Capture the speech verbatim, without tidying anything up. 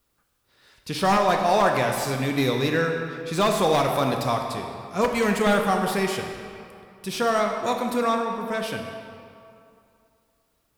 Tishara, like all our guests, is a New Deal leader. She's also a lot of fun to talk to. I hope you enjoy our conversation. Tishara, welcome to An Honorable Profession.